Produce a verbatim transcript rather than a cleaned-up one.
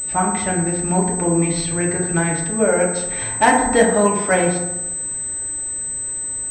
function with multiple misrecognized words, add the whole phrase